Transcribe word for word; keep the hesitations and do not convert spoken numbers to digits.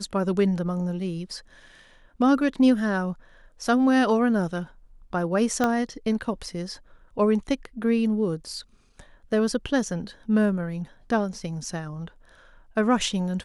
by the wind among the leaves, Margaret knew how, somewhere or another, by wayside, in copses, or in thick green woods, there was a pleasant, murmuring, dancing sound, a rushing and